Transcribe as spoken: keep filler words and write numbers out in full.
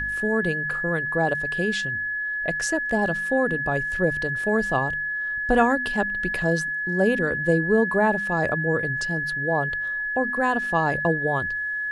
affording current gratification, except that afforded by thrift and forethought, but are kept because later they will gratify a more intense want or gratify a want.